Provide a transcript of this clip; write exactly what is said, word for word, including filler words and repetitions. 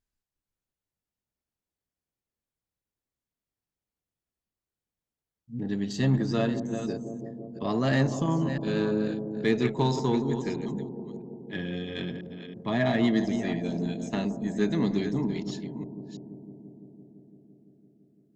Verebileceğim güzel liste. Vallahi en son e, Better Call Saul'u bitirdim. E, bayağı iyi bir diziydi. Hani sen izledin mi, duydun mu hiç?